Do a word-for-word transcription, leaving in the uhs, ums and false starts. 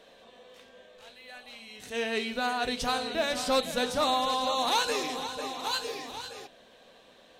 خیبر کنده شد ز جا علی